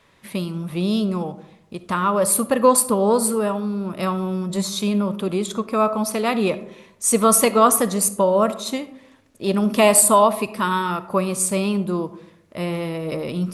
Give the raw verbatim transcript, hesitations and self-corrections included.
enfim, um vinho e tal. É super gostoso, é um, é um destino turístico que eu aconselharia. Se você gosta de esporte e não quer só ficar conhecendo é, em